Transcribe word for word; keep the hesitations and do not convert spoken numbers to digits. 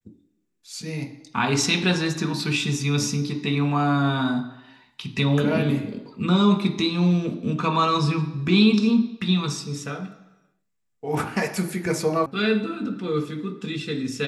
Sim. Aí sempre às vezes tem um sushizinho assim que tem uma. Que tem um. Carne. um- não, que tem um, um camarãozinho bem limpinho assim, sabe? Ou aí tu fica só na. Tu é doido, pô, eu fico triste ali.